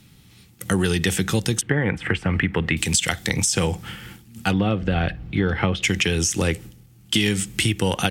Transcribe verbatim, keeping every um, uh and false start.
a really difficult experience for some people deconstructing. So I love that your house churches like give people a